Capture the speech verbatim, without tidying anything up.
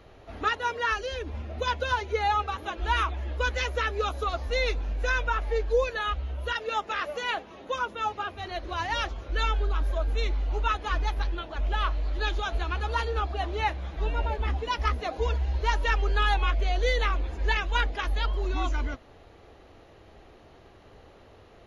Madame Laline, quand on y est ambassade là, quand les avions sortis, c'est un bas figure là, les avions passés, pour faire ou pas faire nettoyage, là on a sorti, ou pas garder cette boîte là. Je le dis, Madame Laline en premier, pour maman il a cassé boule, deuxième on a maté là, la voie cassée pour eux.